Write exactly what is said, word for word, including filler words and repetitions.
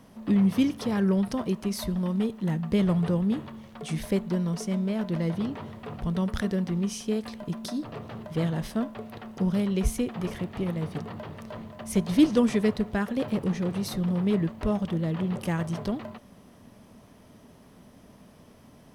Une ville qui a longtemps été surnommée la Belle Endormie du fait d'un ancien maire de la ville pendant près d'un demi-siècle et qui, vers la fin, aurait laissé décrépir la ville. Cette ville dont je vais te parler est aujourd'hui surnommée le port de la Lune car dit-on